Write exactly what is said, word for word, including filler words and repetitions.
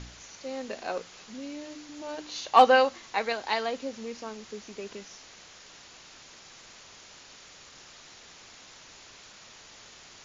stand out to me as much. Although I really I like his new song with Lucy Dacus.